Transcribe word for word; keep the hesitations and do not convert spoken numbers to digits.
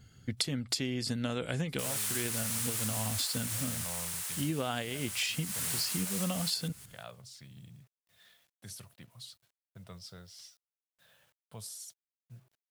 Tim T's another. I think all three of them live in Austin. Huh? Eli H. He, does he live in Austin? Y destructivos. Entonces, pues